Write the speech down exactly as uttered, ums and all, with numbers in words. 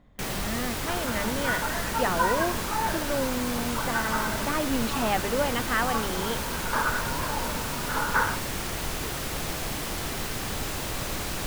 อาถ้าอย่างงั้นเนี่ยเดี๋ยวคุณลุงจะได้วีลแชร์ไปด้วยนะคะวันนี้